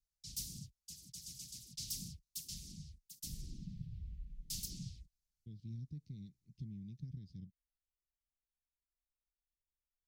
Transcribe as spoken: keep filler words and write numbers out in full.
Pues fíjate que, que mi única reserva